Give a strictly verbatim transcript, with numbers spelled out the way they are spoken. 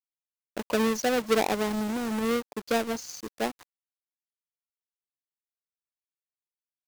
bakomeza bagira abantu inama yo kujya basiga